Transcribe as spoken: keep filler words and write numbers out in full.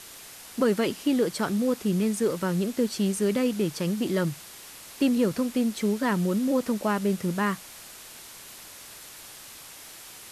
Bởi vậy khi lựa chọn mua thì nên dựa vào những tiêu chí dưới đây để tránh bị lầm. Tìm hiểu thông tin chú gà muốn mua thông qua bên thứ ba.